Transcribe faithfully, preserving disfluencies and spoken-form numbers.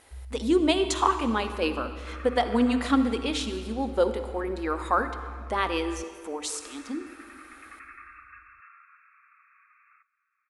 That you may talk in my favor, but that when you come to the issue, you will vote according to your heart, that is, for Stanton?